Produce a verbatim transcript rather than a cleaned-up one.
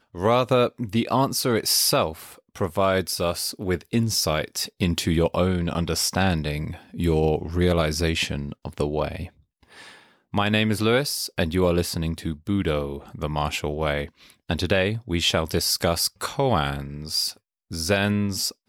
Rather, the answer itself provides us with insight into your own understanding, your realization of the way. My name is Lewis, and you are listening to Budo, the Martial Way. And today we shall discuss koans, Zen's